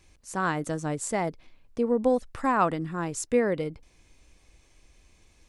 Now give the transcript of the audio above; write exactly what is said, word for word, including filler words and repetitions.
Besides, as I said, they were both proud and high-spirited.